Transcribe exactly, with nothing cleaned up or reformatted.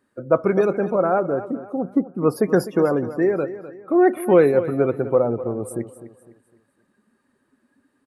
Da primeira temporada. Que, como, que, você que assistiu ela inteira, como é que foi a primeira temporada pra você?